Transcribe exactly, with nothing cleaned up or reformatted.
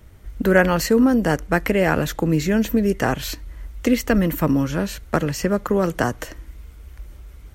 Durant el seu mandat va crear les comissions militars, tristament famoses per la seva crueltat.